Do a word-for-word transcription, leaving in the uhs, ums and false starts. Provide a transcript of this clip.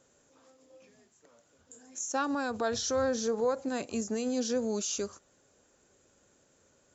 самое большое животное из ныне живущих